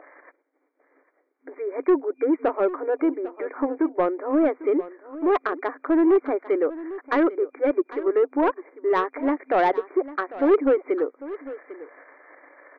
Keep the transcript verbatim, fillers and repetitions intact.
যিহেতু গোটেই চহৰখনতে বিদ্যুৎ সংযোগ বন্ধ হৈ আছিল, মই আকাশখনলৈ চাইছিলো আৰু এতিয়া দেখিবলৈ পোৱা লাখ লাখ তৰা দেখি আচৰিত হৈছিলো।